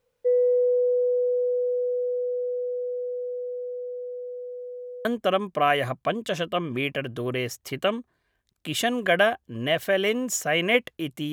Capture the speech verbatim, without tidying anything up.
अनन्तरं प्रायः पञ्चशतं मीटर् दूरे स्थितं किशन्गढ नेफेलिन् सैनैट् इति